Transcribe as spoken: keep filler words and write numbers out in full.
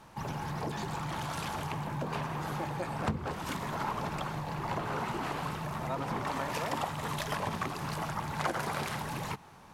Para mas kita main, right?